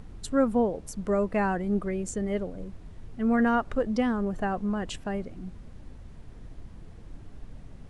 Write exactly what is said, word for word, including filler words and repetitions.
Revolts broke out in Greece and Italy, and were not put down without much fighting.